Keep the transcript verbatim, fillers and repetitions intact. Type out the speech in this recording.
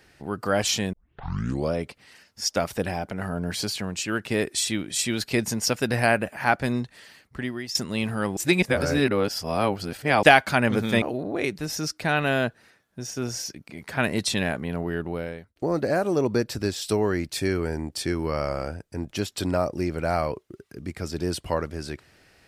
regression, like stuff that happened to her and her sister when she were kid. She she was kids and stuff that had happened pretty recently in her. I think that was it. Was yeah, that kind of a mm-hmm. thing. Oh, wait, this is kind of this is kind of itching at me in a weird way. Well, and to add a little bit to this story too, and to uh, and just to not leave it out because it is part of his